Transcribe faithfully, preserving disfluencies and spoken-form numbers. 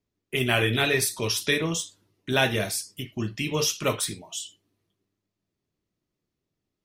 En arenales costeros, playas y cultivos próximos.